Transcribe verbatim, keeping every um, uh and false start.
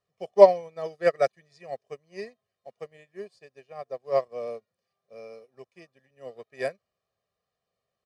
Pourquoi on a ouvert la Tunisie en premier? En premier lieu, c'est déjà d'avoir euh, euh, l'O K de l'Union européenne.